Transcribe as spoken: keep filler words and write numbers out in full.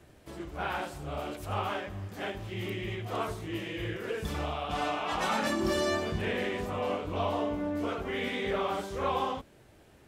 To pass the time and keep our spirits high. The days are long, but we are strong.